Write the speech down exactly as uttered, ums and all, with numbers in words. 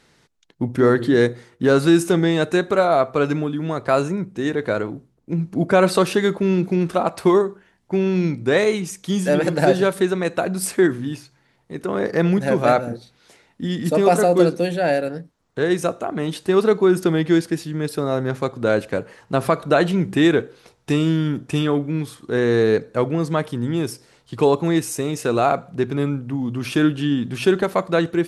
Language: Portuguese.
O pior que é. E às vezes também, até pra, pra demolir uma casa inteira, cara, o, um- o cara só chega com, com um trator, com dez quinze É minutos ele já verdade. fez a metade do serviço. Então é, é muito É rápido. verdade. E, e Só tem outra passar o coisa. trator e já era, né? É, exatamente. Tem outra coisa também que eu esqueci de mencionar na minha faculdade, cara. Na faculdade inteira tem, tem alguns, é, algumas maquininhas que colocam essência lá, dependendo do, do cheiro de, do cheiro que a faculdade